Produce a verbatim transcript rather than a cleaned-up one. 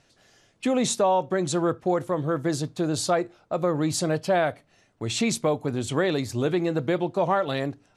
Julie Stahl brings a report from her visit to the site of a recent attack, where she spoke with Israelis living in the biblical heartland